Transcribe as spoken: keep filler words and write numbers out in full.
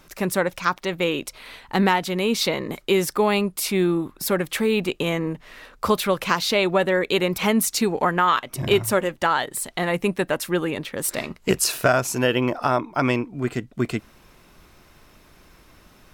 can sort of captivate imagination is going to sort of trade in cultural cachet, whether it intends to or not. Yeah. It sort of does. And I think that that's really interesting. It's fascinating. Um, I mean, we could we could